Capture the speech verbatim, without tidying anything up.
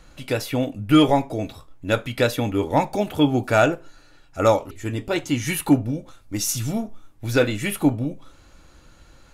Application de rencontre, une application de rencontre vocale. Alors, je n'ai pas été jusqu'au bout, mais si vous, vous allez jusqu'au bout,